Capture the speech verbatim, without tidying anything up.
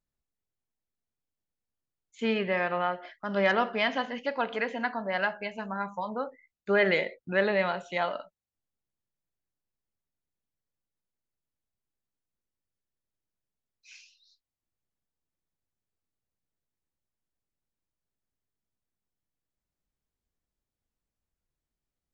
Sí, de verdad. Cuando ya lo piensas, es que cualquier escena cuando ya la piensas más a fondo, duele, duele demasiado.